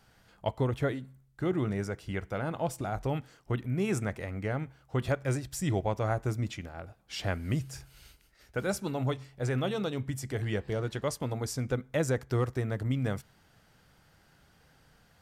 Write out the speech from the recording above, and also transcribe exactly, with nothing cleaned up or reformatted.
Akkor, hogyha így körülnézek hirtelen, azt látom, hogy néznek engem, hogy hát ez egy pszichopata, hát ez mit csinál? Semmit. Tehát ezt mondom, hogy ez egy nagyon-nagyon picike hülye példa, csak azt mondom, hogy szerintem ezek történnek minden